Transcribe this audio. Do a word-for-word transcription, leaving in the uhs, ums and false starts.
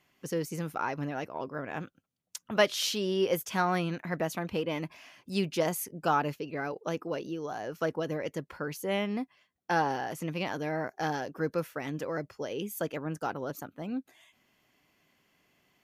So season five, when they're like all grown up. But she is telling her best friend Peyton, you just got to figure out like what you love, like whether it's a person, uh, a significant other, a group of friends, or a place. Like everyone's got to love something.